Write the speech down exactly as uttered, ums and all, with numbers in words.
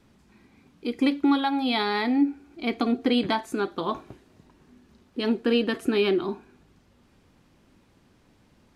I-click mo lang yan, etong three dots na to. Yung three dots na yan, oh.